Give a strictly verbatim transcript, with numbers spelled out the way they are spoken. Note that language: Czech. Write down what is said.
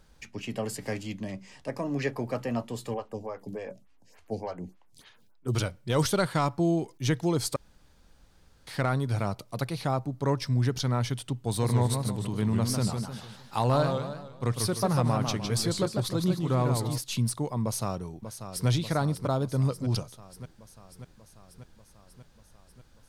počítali se každý dny, tak on může koukat i na to z tohle toho jakoby pohledu. Dobře, já už teda chápu, že kvůli vztahu chránit hrad a taky chápu, proč může přenášet tu pozornost, pozornost nebo tu vinu na Senát. Ale, Ale proč, proč se pan Hamáček ve světle posledních událostí s čínskou ambasádou snaží chránit právě tenhle úřad?